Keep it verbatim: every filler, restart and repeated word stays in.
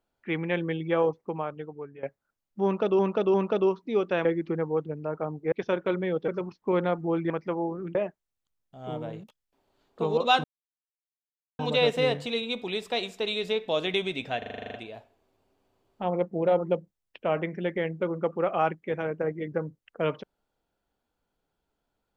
Criminal मिल गया उसको मारने को बोल दिया है। वो उनका दो उनका दो उनका दोस्त ही होता है कि तूने बहुत गंदा काम किया के सर्कल में ही होता है, मतलब उसको ना बोल दिया, मतलब वो है। हाँ तो, भाई, तो, तो वो बात मुझे ऐसे अच्छी लगी कि पुलिस का इस तरीके से एक पॉजिटिव भी दिखा दिया। हाँ मतलब पूरा, मतलब स्टार्टिंग से लेकर एंड तक उनका पूरा आर्क कैसा रहता है कि एकदम करप्शन